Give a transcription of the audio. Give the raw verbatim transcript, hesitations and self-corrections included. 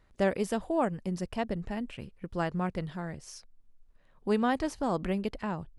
"There is a horn in the cabin pantry," replied Martin Harris. "We might as well bring it out."